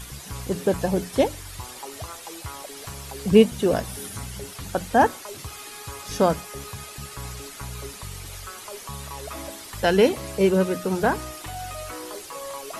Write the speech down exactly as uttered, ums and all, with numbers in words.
উত্তরটা হচ্ছে ভির্চুয়াস অর্থাৎ সৎ। তাহলে এইভাবে তোমরা